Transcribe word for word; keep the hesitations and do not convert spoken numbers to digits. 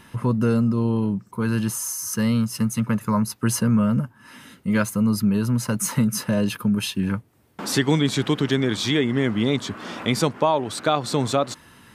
rodando coisa de cem, cento e cinquenta quilômetros por semana e gastando os mesmos setecentos reais de combustível. Segundo o Instituto de Energia e Meio Ambiente, em São Paulo, os carros são usados